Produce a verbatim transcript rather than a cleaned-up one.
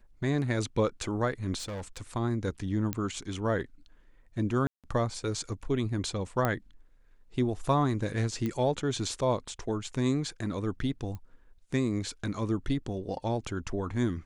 Man has but to right himself to find that the universe is right, and during the process of putting himself right, he will find that as he alters his thoughts towards things and other people, things and other people will alter toward him.